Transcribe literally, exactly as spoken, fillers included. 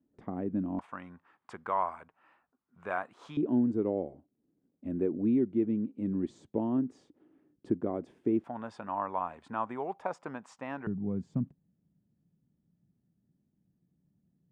tithe and offering to God, that He owns it all, and that we are giving in response to God's faithfulness in our lives. Now, the Old Testament standard was something